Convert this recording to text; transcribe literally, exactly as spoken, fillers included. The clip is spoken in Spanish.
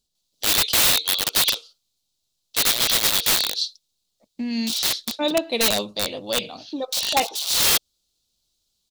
de que, mejor dicho, tenemos los beneficios. Mm, no lo creo, pero bueno, lo que